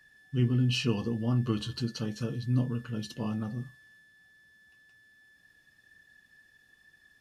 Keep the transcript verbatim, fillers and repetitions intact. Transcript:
We will ensure that one brutal dictator is not replaced by another.